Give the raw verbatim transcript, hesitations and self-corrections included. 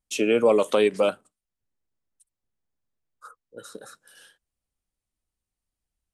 شرير ولا طيب بقى؟